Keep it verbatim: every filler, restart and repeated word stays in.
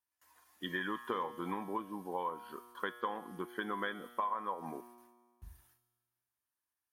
Il est l'auteur de nombreux ouvrages traitant de phénomènes paranormaux.